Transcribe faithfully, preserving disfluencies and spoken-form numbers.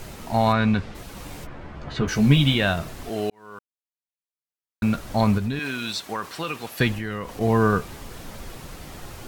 on social media or on the news, or a political figure, or